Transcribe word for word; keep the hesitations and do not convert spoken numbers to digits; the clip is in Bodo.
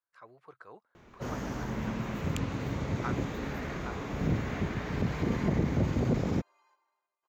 खाबुफोरखौ फोरमायनो हागोन नामा?